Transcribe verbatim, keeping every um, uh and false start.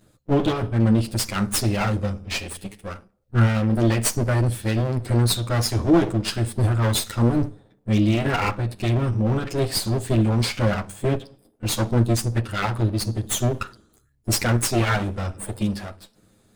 oder wenn man nicht das ganze Jahr über beschäftigt war. In den letzten beiden Fällen können sogar sehr hohe Gutschriften herauskommen, weil jeder Arbeitgeber monatlich so viel Lohnsteuer abführt, als ob man diesen Betrag oder diesen Bezug das ganze Jahr über verdient hat.